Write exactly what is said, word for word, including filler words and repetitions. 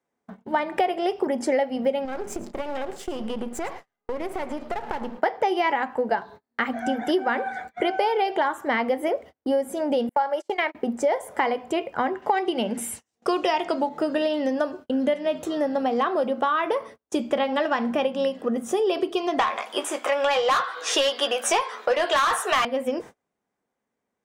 വൻകരകളെ കുറിച്ചുള്ള വിവരങ്ങളും ചിത്രങ്ങളും ശേഖരിച്ച് ഒരു സചിത്ര പതിപ്പ് തയ്യാറാക്കുക. Activity one. Prepare a class magazine using the information and pictures collected on continents. കൂട്ടുകാർക്ക് ബുക്കുകളിൽ നിന്നും ഇന്റർനെറ്റിൽ നിന്നുമെല്ലാം ഒരുപാട് ചിത്രങ്ങൾ വൻകരകളെ കുറിച്ച് ലഭിക്കുന്നതാണ്. ഈ ചിത്രങ്ങളെല്ലാം ശേഖരിച്ച് ഒരു ക്ലാസ് മാഗസിൻ